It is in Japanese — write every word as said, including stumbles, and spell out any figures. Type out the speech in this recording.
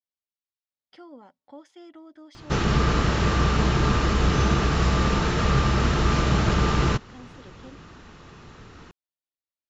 今日は厚生労働省に関する検討